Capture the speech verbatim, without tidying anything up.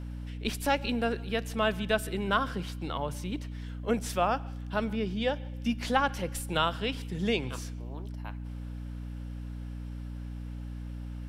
Ich zeige Ihnen jetzt mal, wie das in Nachrichten aussieht. Und zwar haben wir hier die Klartextnachricht links.